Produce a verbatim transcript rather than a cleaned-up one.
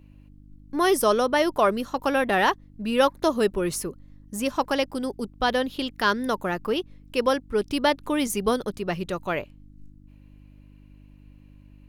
মই জলবায়ু কৰ্মীসকলৰ দ্বাৰা বিৰক্ত হৈ পৰিছো যিসকলে কোনো উৎপাদনশীল কাম নকৰাকৈ কেৱল প্ৰতিবাদ কৰি জীৱন অতিবাহিত কৰে।